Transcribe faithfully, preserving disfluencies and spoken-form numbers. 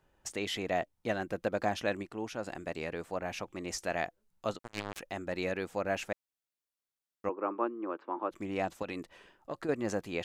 fejlesztésére, jelentette be Kásler Miklós, az emberi erőforrások minisztere. Az uniós emberi erőforrás programban nyolcvanhat milliárd forint, a környezeti és